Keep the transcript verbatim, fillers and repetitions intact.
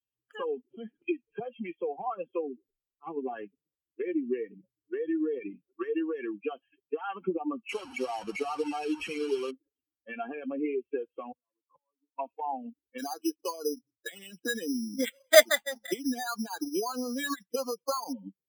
So it touched me so hard, and so I was like, ready, ready, ready, ready, ready, ready. Driving because I'm a truck driver, driving my eighteen wheeler, and I had my headsets on, my phone, and I just started dancing and didn't have not one lyric to the song.